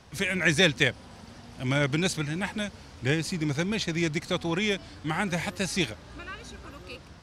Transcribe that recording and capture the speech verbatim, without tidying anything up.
في انعزال تام. اما بالنسبه لنا احنا لا يا سيدي ما ثماش، هذه ديكتاتوريه ما عندها حتى صيغه.